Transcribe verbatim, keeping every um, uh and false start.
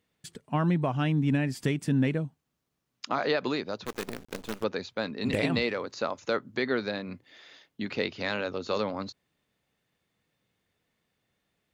army behind the United States in NATO? Uh, yeah, I believe that's what they do in terms of what they spend in, in NATO itself. They're bigger than U K, Canada, those other ones.